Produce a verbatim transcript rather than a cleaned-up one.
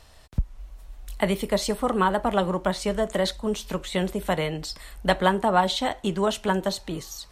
Edificació formada per l'agrupació de tres construccions diferents, de planta baixa i dues plantes pis.